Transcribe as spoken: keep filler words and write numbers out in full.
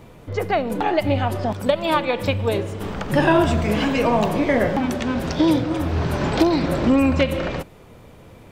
Chicken, let me have some. Let me have your takeaways. Girl, you can have it all here. Mm-hmm. Mm-hmm. Mm-hmm.